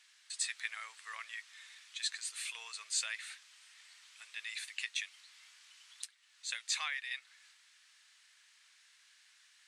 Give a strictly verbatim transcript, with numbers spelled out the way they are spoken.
tipping over on you just because the floor's unsafe underneath the kitchen. So tie it in.